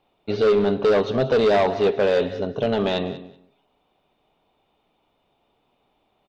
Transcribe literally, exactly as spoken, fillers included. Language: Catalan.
i manté els materials i aparells d'entrenament